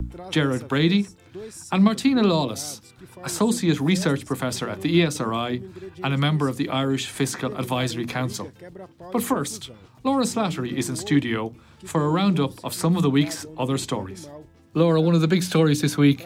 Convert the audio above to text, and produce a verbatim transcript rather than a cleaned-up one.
Gerard Brady, and Martina Lawless, Associate Research Professor at the E S R I and a member of the Irish Fiscal Advisory Council. But first, Laura Slattery is in studio for a roundup of some of the week's other stories. Laura, one of the big stories this week